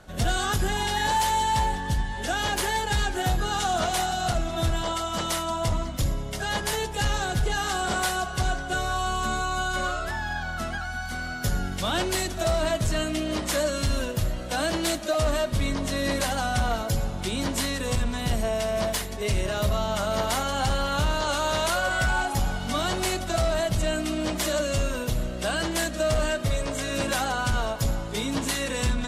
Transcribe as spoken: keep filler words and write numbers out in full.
मन तो है चंचल तन तो है पिंजरा, पिंजरे में है तेरा वास। मन तो है चंचल तन तो है पिंजरा, पिंजरे में